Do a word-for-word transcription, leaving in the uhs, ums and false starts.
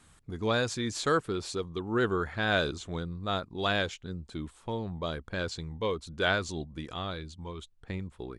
The glassy surface of the river has, when not lashed into foam by passing boats, dazzled the eyes most painfully.